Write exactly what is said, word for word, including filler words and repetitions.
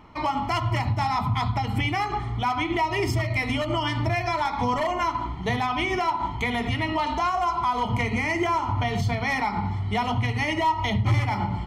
aguantaste hasta, la, hasta el final, la Biblia dice que Dios nos entrega la corona de la vida que le tienen guardada a los que en ella perseveran y a los que en ella esperan.